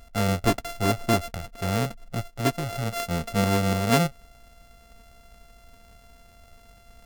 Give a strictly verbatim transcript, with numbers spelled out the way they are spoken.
and book for a horseback ride with little Hansel tomorrow morning.